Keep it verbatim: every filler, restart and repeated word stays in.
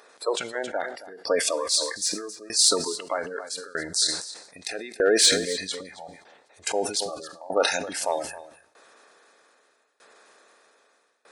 Tilton ran back to their playfellows, considerably sobered by their experience, and Teddy very soon made his way home, and told his mother all that had befallen him.